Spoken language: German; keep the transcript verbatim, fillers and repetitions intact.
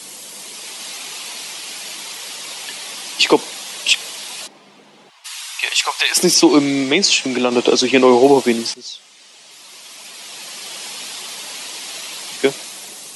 Ich glaube, ich, ja, ich glaube, der ist nicht so im Mainstream gelandet, also hier in Europa wenigstens.